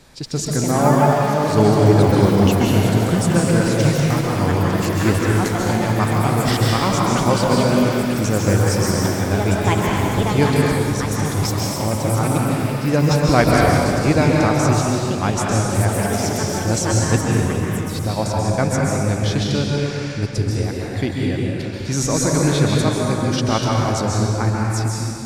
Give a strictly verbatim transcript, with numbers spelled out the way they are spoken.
Sich das genau so wiederholen. Der Künstler spielt eine macherische Straßen und Herausforderungen dieser Welt zu seiner Galerie. Orte an, die dann nicht bleiben sollen. Jeder darf sich Meisterwerk lassen mitnehmen, sich daraus eine ganz eigene Geschichte mit dem Werk kreieren. Dieses außergewöhnliche Wasserprojekt startet also mit einem Ziel.